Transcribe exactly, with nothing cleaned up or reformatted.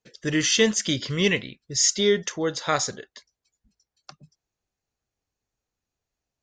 The Dushinsky community was steered towards Hasidut.